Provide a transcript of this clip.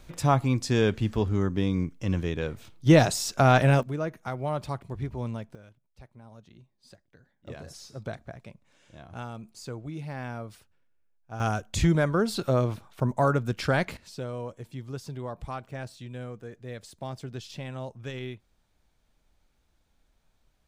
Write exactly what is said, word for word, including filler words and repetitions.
Talking to people who are being innovative. Yes, uh, and I, we like. I want to talk to more people in like the technology sector of yes. this of backpacking. Yeah. Um, so we have uh, two members of from Art of the Trek. So if you've listened to our podcast, you know that they have sponsored this channel. They